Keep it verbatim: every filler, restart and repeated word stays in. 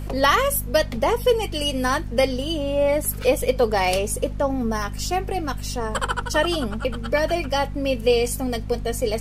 Last but definitely not the least is ito guys, itong MAC. Syempre MAC siya. Charing. My brother got me this nung nagpunta sila